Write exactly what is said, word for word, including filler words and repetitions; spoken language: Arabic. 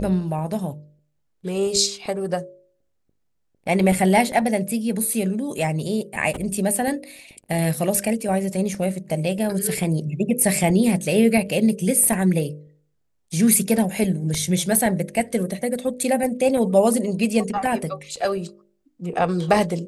من بعضها. ماشي، حلو ده. يعني ما يخليهاش ابدا تيجي. بصي يا لولو، يعني ايه، انت مثلا آه خلاص كلتي وعايزه تاني شويه في التلاجة مم. وتسخنيه، هتيجي تسخنيه هتلاقيه يرجع كانك لسه عاملاه جوسي كده وحلو، مش مش مثلا بتكتل وتحتاجي تحطي لبن تاني وتبوظي الانجريديent اه بيبقى بتاعتك. وحش قوي، بيبقى مبهدل.